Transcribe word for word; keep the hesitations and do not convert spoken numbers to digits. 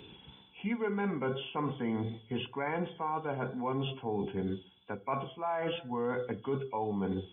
He remembered something his grandfather had once told him, that butterflies were a good omen.